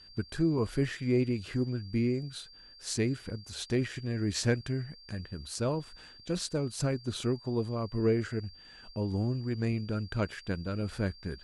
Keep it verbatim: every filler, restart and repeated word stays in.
The two officiating human beings, safe at the stationary center, and himself, just outside the circle of operation, alone remained untouched and unaffected.